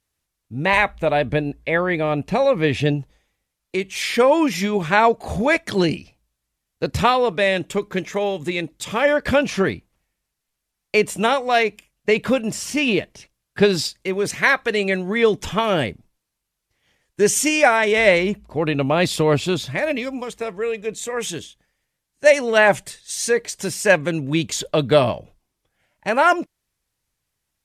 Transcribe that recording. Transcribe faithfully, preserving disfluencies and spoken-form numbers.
map that I've been airing on television, it shows you how quickly the Taliban took control of the entire country. It's not like they couldn't see it because it was happening in real time. The C I A, according to my sources, Hannon, you must have really good sources. They left six to seven weeks ago. And I'm